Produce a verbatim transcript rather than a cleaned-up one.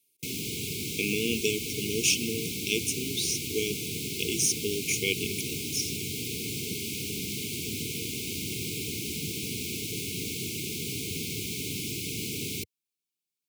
Among their promotional items were baseball trading cards.